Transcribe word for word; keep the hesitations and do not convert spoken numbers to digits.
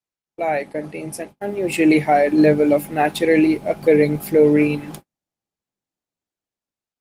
Fly contains an unusually high level of naturally occurring fluorine.